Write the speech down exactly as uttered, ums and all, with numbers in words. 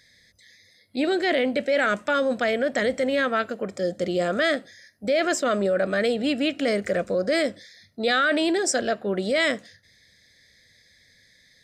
இவங்க ரெண்டு பேரும் அப்பாவும் பையனும் தனித்தனியாக வாக்கு கொடுத்தது தெரியாமல் தேவசுவாமியோட மனைவி வீட்டில் இருக்கிற போது ஞானின்னு சொல்லக்கூடிய